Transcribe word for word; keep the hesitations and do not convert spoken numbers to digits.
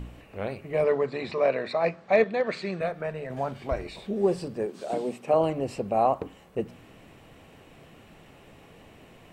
right. together with these letters. I, I have never seen that many in one place. Who was it that I was telling this about? That